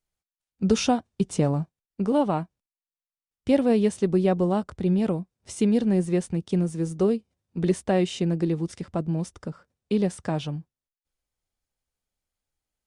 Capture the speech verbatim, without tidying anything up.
Душа и тело. Глава. Первое. Если бы я была, к примеру, всемирно известной кинозвездой, блистающей на голливудских подмостках, или, скажем,